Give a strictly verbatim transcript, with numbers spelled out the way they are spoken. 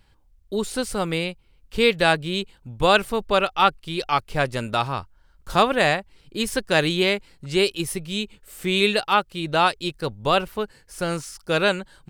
उस समें खेढा गी बर्फ पर हाकी आखेआ जंदा हा, खबरै इस करियै जे इसगी फील्ड हाकी दा इक बर्फ संस्करण